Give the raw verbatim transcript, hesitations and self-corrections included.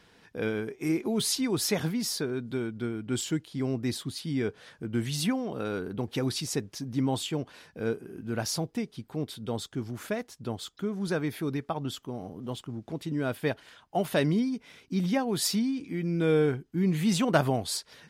euh, et aussi au service de, de, de ceux qui ont des soucis de vision. Euh, donc il y a aussi cette dimension euh, de la santé qui compte dans ce que vous faites, dans ce que vous avez fait au départ, de ce qu'on, dans ce que vous continuez à faire en famille. Il y a aussi une, une vision d'avance.